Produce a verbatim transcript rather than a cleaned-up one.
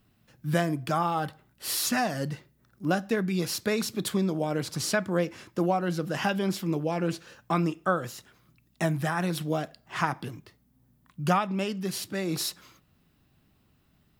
Then God said, let there be a space between the waters to separate the waters of the heavens from the waters on the earth. And that is what happened. God made this space